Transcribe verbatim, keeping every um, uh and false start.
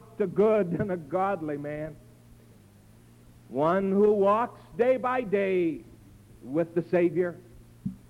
a good and a godly man, one who walks day by day with the Savior,